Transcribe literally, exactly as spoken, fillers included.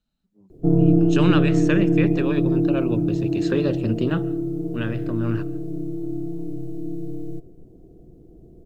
Y yo una vez, ¿sabes qué? Te voy a comentar algo, pese a que soy de Argentina, una vez tomé unas